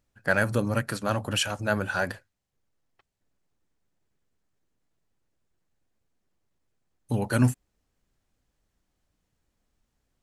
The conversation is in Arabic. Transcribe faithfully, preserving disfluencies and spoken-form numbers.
كان هيفضل مركز معانا، وكناش عارف نعمل حاجة. هو كانوا